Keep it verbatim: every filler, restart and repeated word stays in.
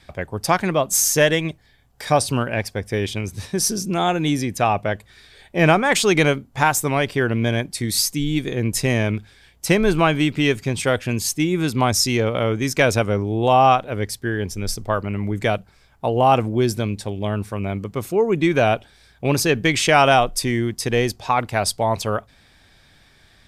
We're talking about setting customer expectations. This is not an easy topic. And I'm actually going to pass the mic here in a minute to Steve and Tim. Tim is my V P of construction. Steve is my C O O. These guys have a lot of experience in this department, and we've got a lot of wisdom to learn from them. But before we do that, I want to say a big shout out to today's podcast sponsor.